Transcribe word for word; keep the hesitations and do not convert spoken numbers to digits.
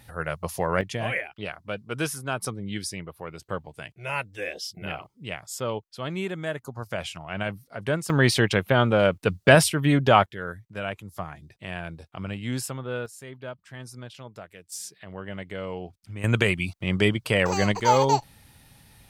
heard of before, right, Jack? Oh, yeah. Yeah, but but this is not something you've seen before, this purple thing. Not this, no. no. Yeah, so so I need a medical professional, and I've I've done some research. I found the, the best reviewed doctor that I can find, and I'm going to use some of the saved up transdimensional ducats, and we're going to go, me and the baby, me and baby K, we're going to go